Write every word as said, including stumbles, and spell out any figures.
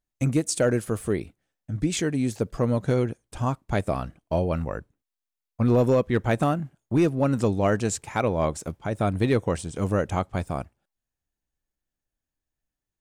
and get started for free. And be sure to use the promo code TALKPython, all one word. Want to level up your Python? We have one of the largest catalogs of Python video courses over at TalkPython.